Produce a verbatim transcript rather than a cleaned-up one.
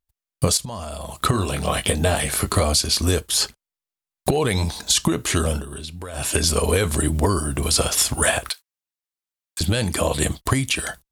a smile curling like a knife across his lips, quoting scripture under his breath as though every word was a threat. His men called him preacher,